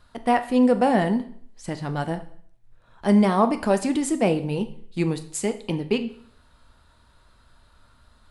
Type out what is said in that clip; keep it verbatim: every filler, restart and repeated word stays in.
"Let that finger burn," said her mother. "And now, because you disobeyed me, you must sit in the big